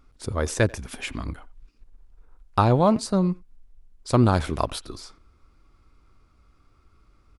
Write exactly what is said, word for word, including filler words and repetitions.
So I said to the fishmonger, I want some, some nice lobsters.